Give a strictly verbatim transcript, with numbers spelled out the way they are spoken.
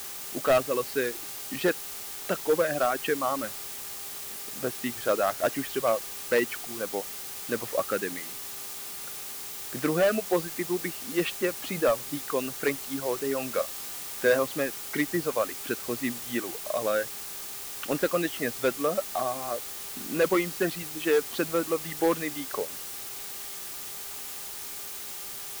ukázalo se, že takové hráče máme ve svých řadách, ať už třeba v péčku nebo, nebo v akademii. K druhému pozitivu bych ještě přidal výkon Frankyho de Jonga, kterého jsme kritizovali v předchozím dílu, ale on se konečně zvedl a nebojím se říct, že předvedl výborný výkon.